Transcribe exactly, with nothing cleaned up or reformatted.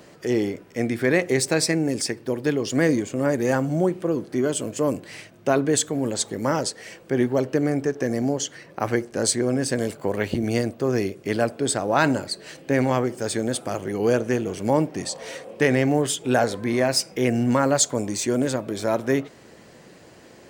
Eh, en difere- esta es en el sector de los medios, una vereda muy productiva de Sonsón, tal vez como las que más, pero igualmente tenemos afectaciones en el corregimiento del Alto de Sabanas, tenemos afectaciones para Río Verde, Los Montes, tenemos las vías en malas condiciones a pesar de